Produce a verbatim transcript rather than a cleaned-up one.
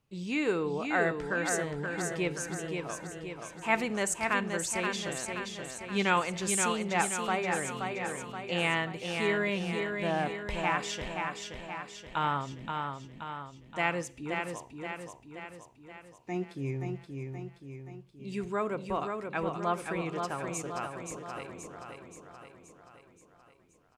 You, you are a person who gives me gives gives having this conversation, you know, and just you know, seeing that fire and hearing the passion, um, um, um, that is beautiful. That is beautiful. That is beautiful. Thank you. Thank you. Thank you. Thank you. You wrote a book. I would love for you to tell us about it.